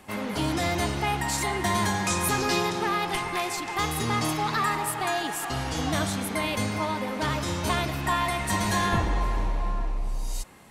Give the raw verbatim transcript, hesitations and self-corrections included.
Human affection, but somewhere in a private place she packs a box for outer space. And now she's waiting for the right kind of pilot to come.